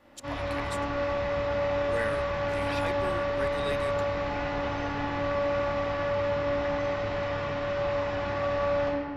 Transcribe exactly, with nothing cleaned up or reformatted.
podcast where the hyper-regulated